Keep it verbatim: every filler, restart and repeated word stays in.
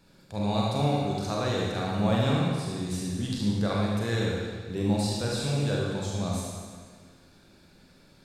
Pendant un temps, le travail a été un moyen, c'est, c'est lui qui nous permettait l'émancipation via l'obtention d'un